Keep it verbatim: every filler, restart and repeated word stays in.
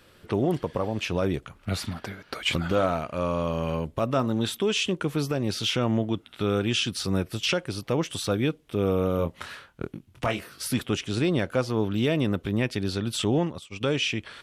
Это ООН по правам человека. Рассматривает, точно. Да. По данным источников, издания США могут решиться на этот шаг из-за того, что Совет, по их, с их точки зрения, оказывал влияние на принятие резолюции ООН, осуждающей